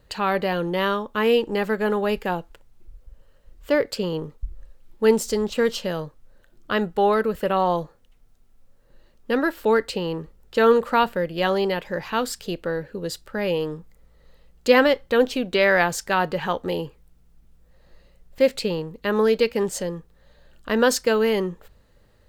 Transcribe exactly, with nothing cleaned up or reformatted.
Tar down now, I ain't never gonna wake up. thirteen. Winston Churchill. I'm bored with it all. Number fourteen. Joan Crawford yelling at her housekeeper who was praying. Damn it, don't you dare ask God to help me. fifteen. Emily Dickinson. I must go in.